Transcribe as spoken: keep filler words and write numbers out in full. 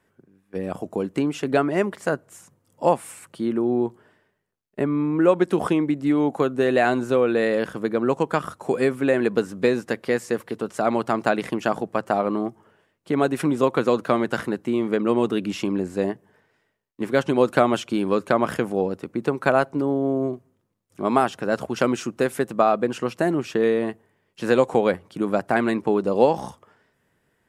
ואנחנו קולטים שגם הם קצת אוף, כאילו הם לא בטוחים בדיוק עוד לאן זה הולך, וגם לא כל כך כואב להם לבזבז את הכסף כתוצאה מאותם תהליכים שאנחנו פתרנו, כי הם מעדיפים לזרוק על זה עוד כמה מתכנתים, והם לא מאוד רגישים לזה. נפגשנו עם עוד כמה משקיעים ועוד כמה חברות, ופתאום קלטנו ממש, כזה תחושה משותפת בין שלושתנו, ש... שזה לא קורה, כאילו, והטיימליין פה עוד ארוך,